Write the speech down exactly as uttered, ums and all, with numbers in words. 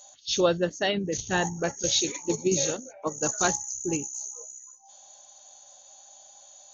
She was assigned the third Battleship Division of the First Fleet.